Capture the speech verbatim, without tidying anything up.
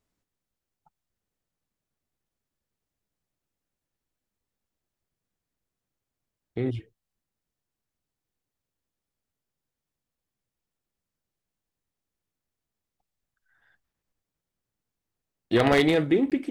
Entendi. E é uma ilhinha bem